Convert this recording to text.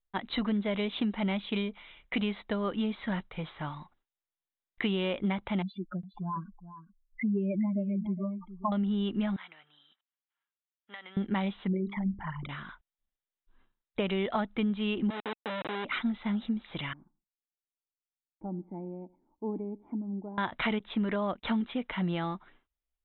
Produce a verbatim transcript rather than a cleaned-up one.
죽은 자를 심판하실 그리스도 예수 앞에서 그의 나타나실 것과 그의 나라를 두고 엄히 명하노니 너는 말씀을 전파하라. 때를 얻든지 모든지 항상 힘쓰라. 범사에 오래 참음과 가르침으로 경책하며